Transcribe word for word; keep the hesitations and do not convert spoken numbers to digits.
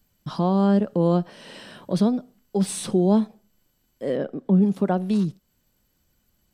har, og, og sånn. Og så, og hun får da vite